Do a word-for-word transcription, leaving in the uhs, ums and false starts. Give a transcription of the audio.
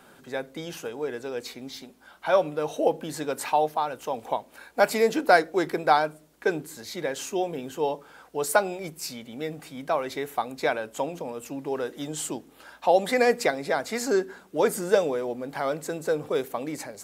比较低水位的这个情形，还有我们的货币是个超发的状况。那今天就在为跟大家更仔细来说明说，我上一集里面提到了一些房价的种种的诸多的因素。好，我们先来讲一下，其实我一直认为我们台湾真正会房地产